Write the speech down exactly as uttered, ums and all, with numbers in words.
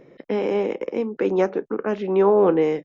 è, è impegnato in una riunione.